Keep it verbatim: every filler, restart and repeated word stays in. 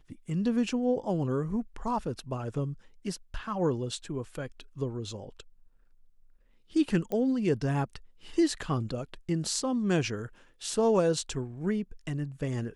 the individual owner who profits by them is powerless to affect the result. He can only adapt his conduct in some measure so as to reap an advantage